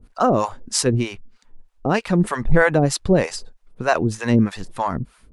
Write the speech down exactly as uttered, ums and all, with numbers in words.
"Oh," said he, "I come from Paradise Place," for that was the name of his farm.